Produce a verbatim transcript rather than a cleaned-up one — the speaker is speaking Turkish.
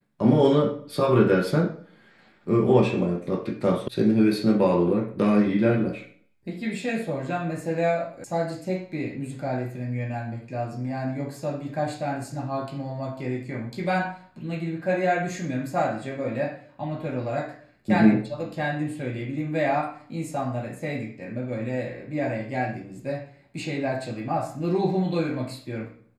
Ama ona sabredersen e, o aşamayı atlattıktan sonra senin hevesine bağlı olarak daha iyi ilerler. Peki bir şey soracağım. Mesela sadece tek bir müzik aletine mi yönelmek lazım? Yani yoksa birkaç tanesine hakim olmak gerekiyor mu? Ki ben bununla ilgili bir kariyer düşünmüyorum. Sadece böyle amatör olarak Hı kendim hı. çalıp kendim söyleyebileyim veya insanlara, sevdiklerime böyle bir araya geldiğimizde bir şeyler çalayım. Aslında ruhumu doyurmak istiyorum.